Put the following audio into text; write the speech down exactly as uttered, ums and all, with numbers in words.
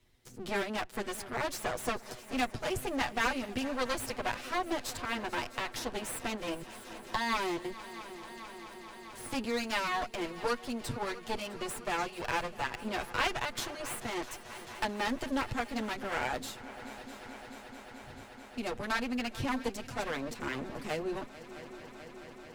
gearing up for this garage sale. So, you know, placing that value and being realistic about how much time am I actually spending on figuring out and working toward getting this value out of that. You know, if I've actually spent a month of not parking in my garage, you know, we're not even going to count the decluttering time, okay? We won't,